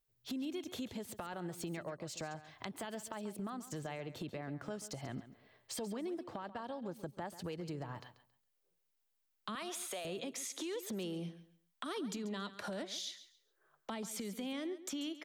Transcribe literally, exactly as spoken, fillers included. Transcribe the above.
He needed to keep his spot on the senior orchestra and satisfy his mom's desire to keep Aaron close to him, so winning the quad battle was the best way to do that. I Say Excuse Me, I Do Not Push by Suzanne Teague